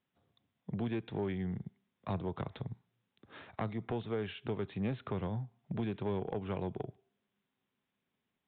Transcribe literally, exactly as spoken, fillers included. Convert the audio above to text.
bude tvojim advokátom. Ak ju pozveš do veci neskoro, bude tvojou obžalobou.